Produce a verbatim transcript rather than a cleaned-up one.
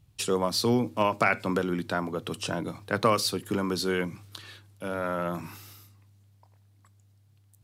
van szó, a párton belüli támogatottsága. Tehát az, hogy különböző uh,